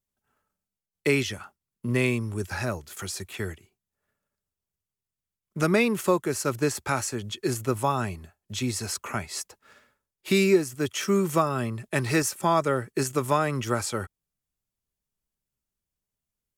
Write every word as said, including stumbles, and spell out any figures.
Asia, name withheld for security. The main focus of this passage is the vine, Jesus Christ. He is the true vine, and his Father is the vine dresser.